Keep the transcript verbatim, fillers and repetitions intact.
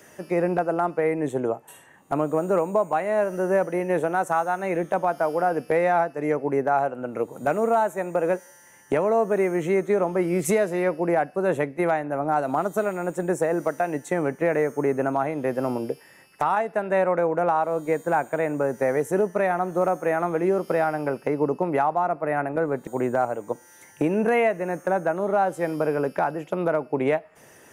இருண்டதெல்லாம் பேய்ன்னு சொல்லுவாள். நமக்கு வந்து ரொம்ப பயம் இருந்தது அப்படின்னு சொன்னால் சாதாரண இருட்டை பார்த்தா கூட அது பேயாக தெரியக்கூடியதாக இருந்துருக்கும். தனுராசி என்பர்கள் எவ்வளோ பெரிய விஷயத்தையும் ரொம்ப ஈஸியாக செய்யக்கூடிய அற்புத சக்தி வாய்ந்தவங்க. அதை மனசில் நினச்சிட்டு செயல்பட்டால் நிச்சயம் வெற்றி அடையக்கூடிய தினமாக இன்றைய தினம் உண்டு. தாய் தந்தையருடைய உடல் ஆரோக்கியத்தில் அக்கறை என்பது தேவை. சிறு பிரயாணம், தூர பிரயாணம், வெளியூர் பிரயாணங்கள் கை கொடுக்கும். வியாபார பிரயாணங்கள் வெற்றிக்கூடியதாக இருக்கும். இன்றைய தினத்தில் தனுராசி என்பர்களுக்கு அதிர்ஷ்டம் தரக்கூடிய